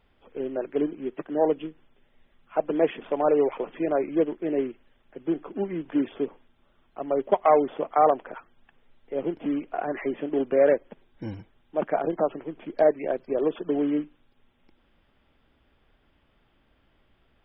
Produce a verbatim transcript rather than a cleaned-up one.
maalgelin iyo technology hadda meesha Soomaaliya wax la siinayo iyadu inay adduunka u iibgeyso ama ay ku caawiso caalamka ee runtii aan haysan dhul beereed marka arrintaas runtii aad iyo aad loo soo dhaweeyay